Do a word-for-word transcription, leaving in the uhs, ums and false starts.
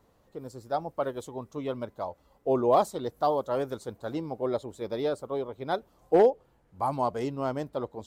que necesitamos para que se construya el mercado. O lo hace el Estado a través del centralismo con la Subsecretaría de Desarrollo Regional, o vamos a pedir nuevamente a los consumidores